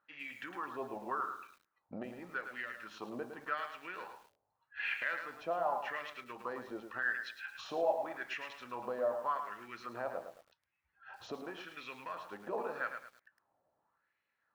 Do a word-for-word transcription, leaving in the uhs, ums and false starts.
ye doers of the word, meaning that we are to submit to God's will. As the child trusts and obeys his parents, so ought we to trust and obey our Father who is in heaven. Submission is a must to go to heaven.